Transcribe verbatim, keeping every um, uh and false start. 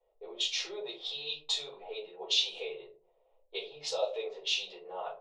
It was true that he, too, hated what she hated, yet he saw things that she did not.